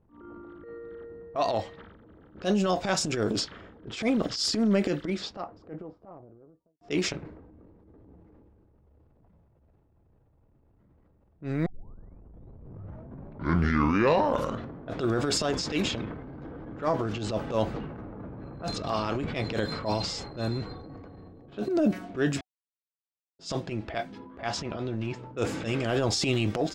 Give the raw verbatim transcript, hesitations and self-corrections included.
Uh-oh. Attention all passengers. The train will soon make a brief stop, scheduled stop at Riverside Station. Hmm? And here we are. At the Riverside Station. Drawbridge is up, though. That's odd. We can't get across, then. Shouldn't the bridge be something pa passing underneath the thing? And I don't see any bolts.